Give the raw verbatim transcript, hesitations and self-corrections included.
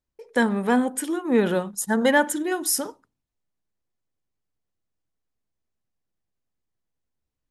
Gerçekten mi? Ben hatırlamıyorum. Sen beni hatırlıyor musun?